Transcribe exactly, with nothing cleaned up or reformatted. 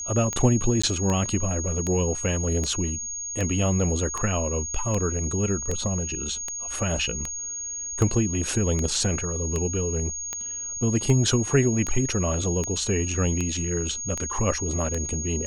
About twenty places were occupied by the royal family and suite, and beyond them was a crowd of powdered and glittered personages of fashion, completely filling the center of the little building, though the king so frequently patronized the local stage during these years that the crush was not inconvenient.